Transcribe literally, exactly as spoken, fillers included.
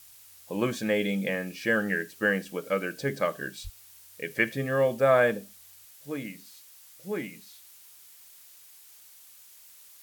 hallucinating and sharing your experience with other TikTokers. A fifteen-year-old died. Please, please